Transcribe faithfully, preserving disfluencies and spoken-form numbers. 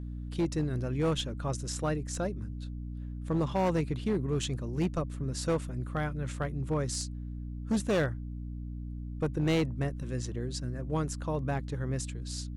Keaton and Alyosha caused a slight excitement. From the hall they could hear Grushenka leap up from the sofa and cry out in a frightened voice, "Who's there?" But the maid met the visitors and at once called back to her mistress,